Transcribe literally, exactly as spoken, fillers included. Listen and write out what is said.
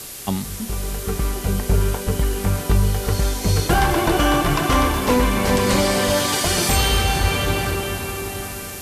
Um.